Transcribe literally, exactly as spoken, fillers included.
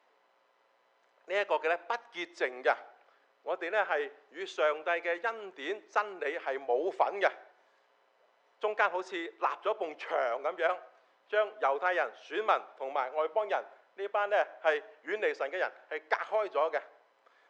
呢一個嘅咧不潔淨嘅，我哋咧係與上帝嘅恩典真理係冇份嘅，中間好似立咗埲牆咁樣，將猶太人選民同埋外邦人呢班咧係遠離神嘅人係隔開咗嘅。